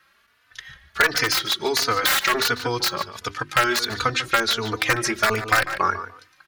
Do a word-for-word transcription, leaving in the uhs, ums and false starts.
Prentice was also a strong supporter of the proposed and controversial Mackenzie Valley Pipeline.